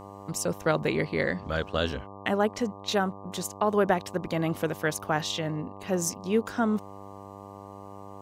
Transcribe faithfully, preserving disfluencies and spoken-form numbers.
I'm so thrilled that you're here. My pleasure. I like to jump just all the way back to the beginning for the first question, because you come